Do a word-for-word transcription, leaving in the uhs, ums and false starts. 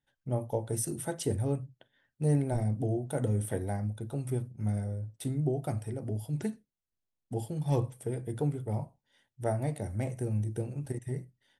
nó có cái sự phát triển hơn, nên là bố cả đời phải làm một cái công việc mà chính bố cảm thấy là bố không thích, bố không hợp với cái công việc đó. Và ngay cả mẹ Tường thì Tường cũng thấy thế.